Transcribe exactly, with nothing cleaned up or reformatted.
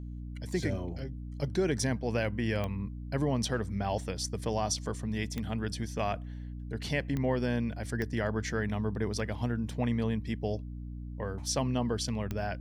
I think so, a, a, a good example of that would be um, everyone's heard of Malthus, the philosopher from the eighteen hundreds who thought there can't be more than, I forget the arbitrary number, but it was like one hundred twenty million people or some number similar to that